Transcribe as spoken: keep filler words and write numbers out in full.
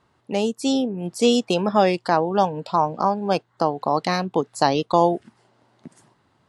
你知唔知點去九龍塘安域道嗰間缽仔糕